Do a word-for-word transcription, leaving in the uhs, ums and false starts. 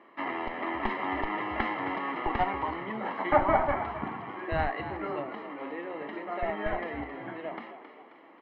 O sea, eso que son, bolero, defensa, medio y delantero.